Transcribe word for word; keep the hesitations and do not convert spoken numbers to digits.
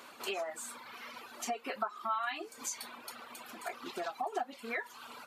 is take it behind, if I can get a hold of it here,